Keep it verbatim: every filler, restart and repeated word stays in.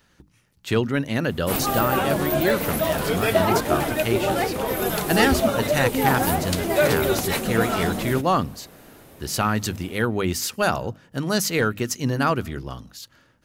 Children and adults die every year from asthma and its complications. An asthma attack happens in the paths that carry air to your lungs. The sides of the airways swell unless air gets in and out of your lungs.